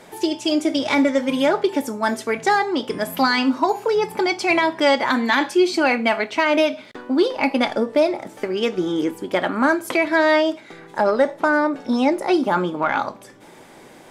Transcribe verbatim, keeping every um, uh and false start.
Stay tuned to the end of the video because once we're done making the slime, hopefully it's gonna turn out good. I'm not too sure, I've never tried it. We are gonna open three of these. We got a Monster High, a Lip Balm, and a Yummy World.